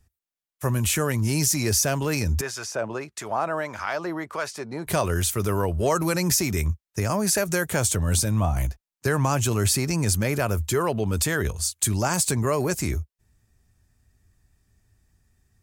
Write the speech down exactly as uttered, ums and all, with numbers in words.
From ensuring easy assembly and disassembly to honoring highly requested new colors for their award-winning seating, they always have their customers in mind. Their modular seating is made out of durable materials to last and grow with you.